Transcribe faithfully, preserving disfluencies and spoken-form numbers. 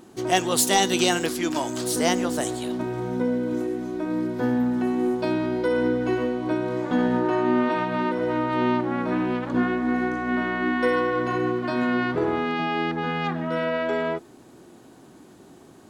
And we'll stand again in a few moments. Daniel, thank you.